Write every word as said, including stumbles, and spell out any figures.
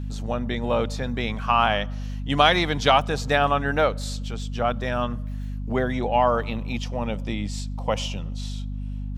one being low, ten being high. You might even jot this down on your notes. Just jot down where you are in each one of these questions.